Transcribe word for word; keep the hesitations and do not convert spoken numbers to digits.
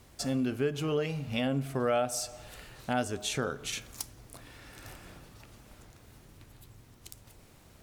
individually and for us as a church.